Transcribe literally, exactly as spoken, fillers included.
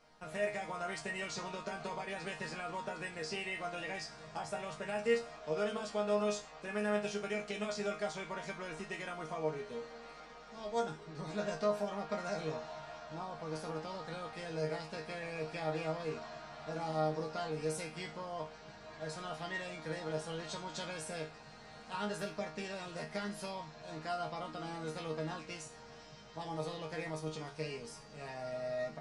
cerca, cuando habéis tenido el segundo tanto varias veces en las botas de En-Nesyri, cuando llegáis hasta los penaltis, o duele más cuando uno es tremendamente superior, que no ha sido el caso hoy, por ejemplo, del City, que era muy favorito? No, bueno, duele de todas formas perderlo, no, porque sobre todo creo que el desgaste que, que había hoy era brutal, y ese equipo es una familia increíble, se lo he dicho muchas veces antes del partido, en el descanso, en cada parón también antes de los penaltis. Vamos, nosotros lo queríamos mucho más que ellos. Eh,